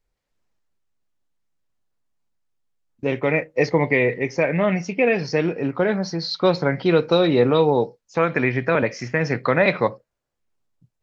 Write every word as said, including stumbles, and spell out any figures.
Del conejo, es como que, exa- no, ni siquiera eso, o sea, el, el conejo hacía sus cosas tranquilo todo y el lobo solamente le irritaba la existencia del conejo.